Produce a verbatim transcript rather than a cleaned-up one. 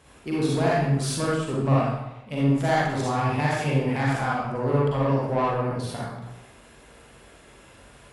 It was wet and smirched with mud, and in fact was lying half in and half out of a little puddle of water when it was found.